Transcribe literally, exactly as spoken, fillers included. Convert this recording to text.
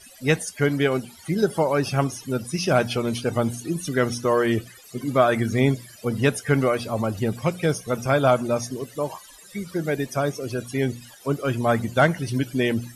jetzt können wir, und viele von euch haben es mit Sicherheit schon in Stefans Instagram-Story und überall gesehen, und jetzt können wir euch auch mal hier im Podcast dran teilhaben lassen und noch viel, viel mehr Details euch erzählen und euch mal gedanklich mitnehmen